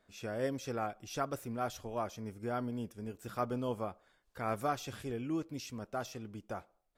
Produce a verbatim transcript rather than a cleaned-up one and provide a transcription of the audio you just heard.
שהאם של האישה בסמלה השחורה שנפגעה מינית ונרצחה בנובה כאבה שחיללו את נשמתה של ביתה.